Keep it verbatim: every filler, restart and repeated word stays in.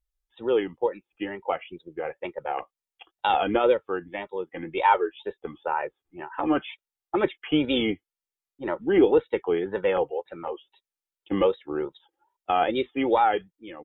some really important steering questions we've got to think about. Uh, another, for example, is going to be average system size. You know, how much how much P V, you know, realistically is available to most to most roofs. Uh, and you see why, you know,